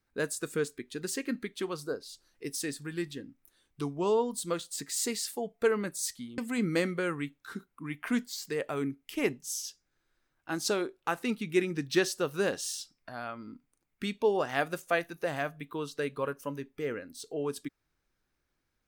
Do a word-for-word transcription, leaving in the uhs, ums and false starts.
That's the first picture. The second picture was this. It says religion. The world's most successful pyramid scheme. Every member rec- recruits their own kids. And so I think you're getting the gist of this. Um, people have the faith that they have because they got it from their parents. Or it's because